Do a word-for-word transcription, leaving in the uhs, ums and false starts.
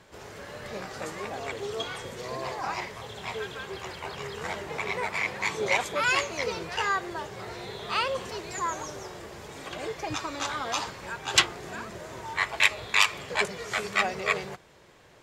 Yes, what do you mean? Enten kommen auch.